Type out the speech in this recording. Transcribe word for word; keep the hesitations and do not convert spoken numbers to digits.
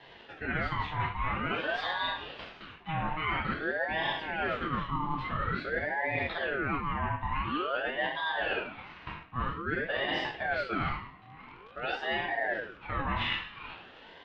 Proceed.